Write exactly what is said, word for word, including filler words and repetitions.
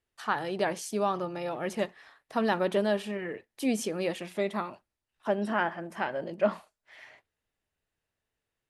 惨，一点希望都没有，而且他们两个真的是剧情也是非常很惨很惨的那种。